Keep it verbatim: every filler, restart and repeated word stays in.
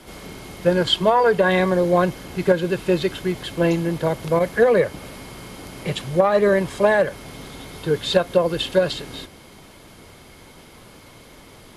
than a smaller diameter one because of the physics we explained and talked about earlier. It's wider and flatter to accept all the stresses.